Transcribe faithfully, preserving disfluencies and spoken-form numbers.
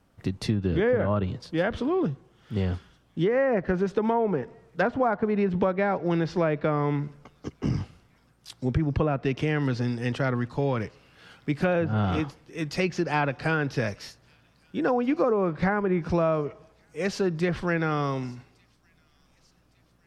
to the, yeah. to the audience. Yeah, absolutely. Yeah. Yeah, because it's the moment. That's why comedians bug out when it's like um, when people pull out their cameras and, and try to record it, because ah. it it takes it out of context. You know, when you go to a comedy club, it's a different um,